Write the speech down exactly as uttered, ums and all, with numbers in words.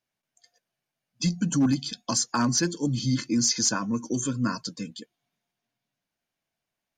Dit bedoel ik als aanzet om hier eens gezamenlijk over na te denken.